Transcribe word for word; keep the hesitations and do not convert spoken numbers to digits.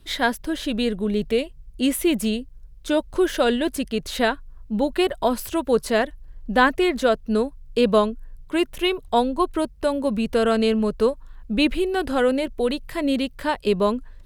স্বাস্থ্যশিবিরগুলিতে ECG, চক্ষু শল্যচিকিৎসা, বুকের অস্ত্রোপচার, দাঁতের যত্ন এবং কৃত্রিম অঙ্গপ্রত্যঙ্গ বিতরণের মতো বিভিন্ন ধরনের পরীক্ষা নিরীক্ষা এবং